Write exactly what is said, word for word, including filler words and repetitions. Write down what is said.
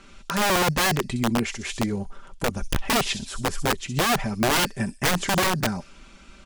I am indebted to you, Mister Steele, for the patience with which you have met and answered my doubt.